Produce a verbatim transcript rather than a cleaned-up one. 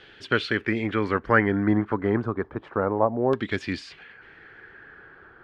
Especially if the Angels are playing in meaningful games, he'll get pitched around a lot more because he's